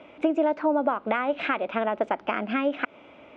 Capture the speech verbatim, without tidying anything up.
จริงๆแล้วโทรมาบอกได้ค่ะเดี๋ยวทางเราจะจัดการให้ค่ะ